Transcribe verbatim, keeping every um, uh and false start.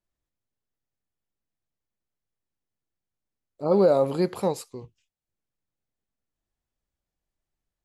Ah ouais, un vrai prince, quoi.